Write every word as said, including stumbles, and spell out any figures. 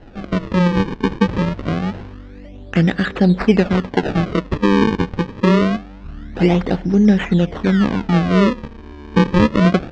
eine achtsame Zubereitung von Tee, vielleicht auch wunderschöne Klänge und Musik.